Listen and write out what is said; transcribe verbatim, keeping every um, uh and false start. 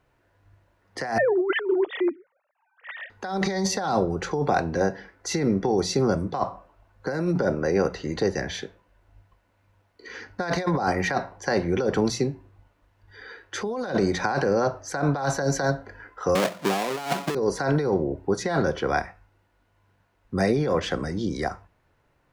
在当天下午出版的《进步新闻报》根本没有提这件事。那天晚上在娱乐中心，除了理查德三八三三和劳拉六三六五不见了之外，没有什么异样。